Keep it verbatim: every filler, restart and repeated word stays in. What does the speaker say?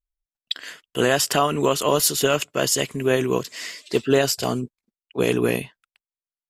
Blairstown was also served by a second railroad, the Blairstown Railway.